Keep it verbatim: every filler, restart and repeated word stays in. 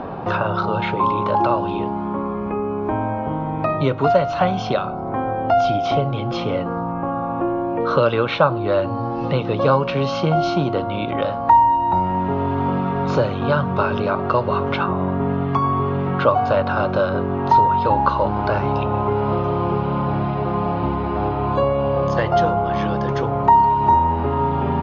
看河水里的倒影，也不再猜想几千年前河流上缘那个腰肢纤细的女人怎样把两个王朝装在她的左右口袋里。在这么热的中午，